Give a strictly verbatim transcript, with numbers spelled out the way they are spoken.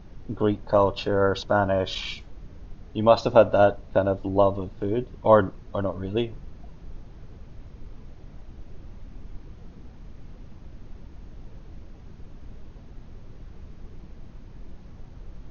Greek culture, Spanish, you must have had that kind of love of food, or or not really.